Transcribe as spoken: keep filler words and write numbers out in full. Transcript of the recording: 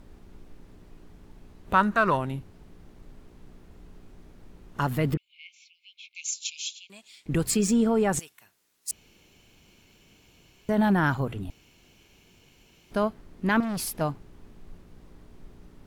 Pantaloni. A ve druhé slovíčka z češtiny do cizího jazyka. Na náhodně. To na místo.